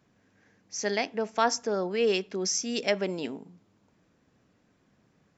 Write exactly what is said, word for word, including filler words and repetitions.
select the fastest way to Sea Avenue